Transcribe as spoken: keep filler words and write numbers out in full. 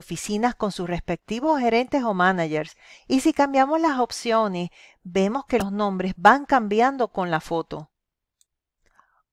oficinas con sus respectivos gerentes o managers. Y si cambiamos las opciones, vemos que los nombres van cambiando con la foto.